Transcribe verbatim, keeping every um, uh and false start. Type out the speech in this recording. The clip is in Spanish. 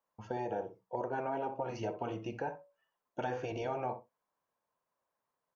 Federal, órgano de la policía política, prefirió no